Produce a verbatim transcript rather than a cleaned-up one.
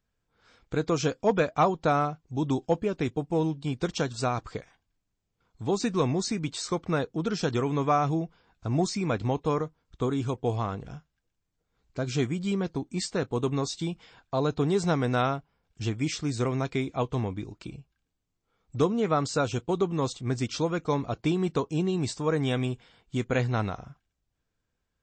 Pretože obe autá budú o piatej popoludní trčať v zápche. Vozidlo musí byť schopné udržať rovnováhu a musí mať motor, ktorý ho poháňa. Takže vidíme tu isté podobnosti, ale to neznamená, že vyšli z rovnakej automobilky. Domnievam sa, že podobnosť medzi človekom a týmito inými stvoreniami je prehnaná.